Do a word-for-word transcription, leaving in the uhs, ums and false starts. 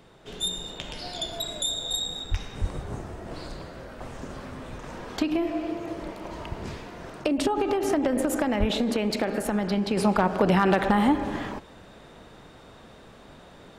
ठीक है। Interrogative sentences का नरेशन चेंज करते समय जिन चीज़ों का आपको ध्यान रखना है